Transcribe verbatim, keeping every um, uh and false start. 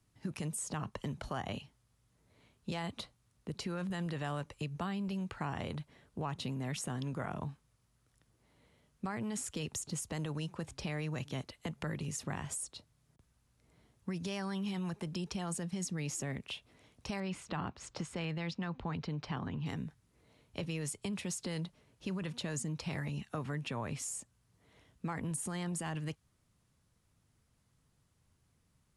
who can stop and play. Yet, the two of them develop a binding pride watching their son grow. Martin escapes to spend a week with Terry Wickett at Birdie's Rest. Regaling him with the details of his research, Terry stops to say there's no point in telling him. If he was interested, he would have chosen Terry over Joyce. Martin slams out of the